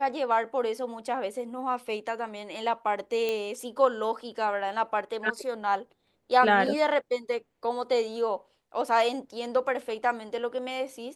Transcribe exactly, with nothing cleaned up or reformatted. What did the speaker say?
llevar, por eso muchas veces nos afecta también en la parte psicológica, ¿verdad? En la parte emocional. Y a mí Claro. de repente, como te digo, o sea, entiendo perfectamente lo que me decís,